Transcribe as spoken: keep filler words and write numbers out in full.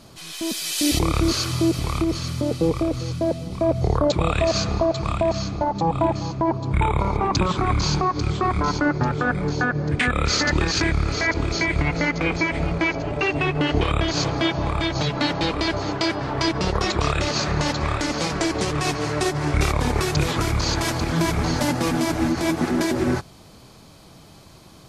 Once, once, or twice, or twice, twice. No difference, difference, difference. Just listen, listen. Once, once, or twice, twice. No difference, difference.